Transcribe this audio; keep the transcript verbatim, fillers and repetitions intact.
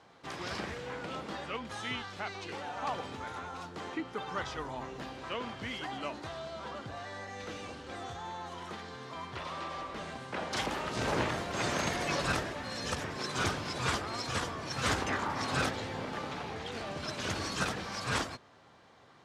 Zone C captured. Power play. Keep the pressure on. Zone B lost.